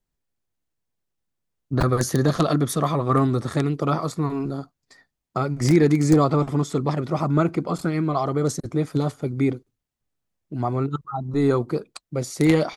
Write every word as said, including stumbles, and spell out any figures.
ده بس اللي دخل قلبي بصراحه الغرام ده. تخيل انت رايح اصلا آه، جزيره، دي جزيره يعتبر في نص البحر، بتروحها بمركب اصلا يا اما العربيه، بس تلف لفه كبيره ومعمول لها معديه وكده. بس هي